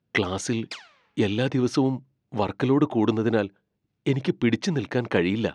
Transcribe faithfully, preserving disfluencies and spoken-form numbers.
ക്ലാസ്സിൽ എല്ലാ ദിവസവും വർക്ക് ലോഡ് കൂടുന്നതിനാൽ എനിക്ക് പിടിച്ചു നിൽക്കാൻ കഴിയില്ല.